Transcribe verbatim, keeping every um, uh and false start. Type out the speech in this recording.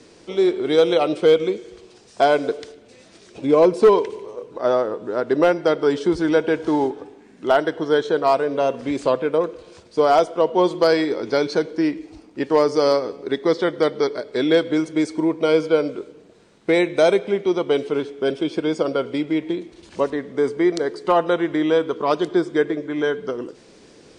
Really, really unfairly, and we also uh, demand that the issues related to land acquisition, R and R be sorted out. So as proposed by Jal Shakti, it was uh, requested that the L A bills be scrutinized and paid directly to the beneficiaries under D B T, but it, there's been extraordinary delay. The project is getting delayed. The